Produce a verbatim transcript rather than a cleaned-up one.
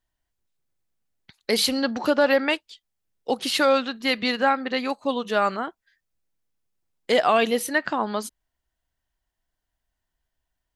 E şimdi bu kadar emek o kişi öldü diye birdenbire yok olacağına, e ailesine kalması